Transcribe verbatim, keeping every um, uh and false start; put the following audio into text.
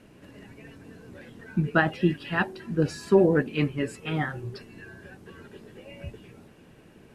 But he kept the sword in his hand.